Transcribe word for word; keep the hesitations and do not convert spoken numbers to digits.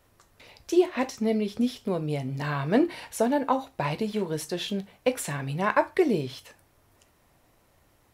Die hat nämlich nicht nur mehr Namen, sondern auch beide juristischen Examina abgelegt.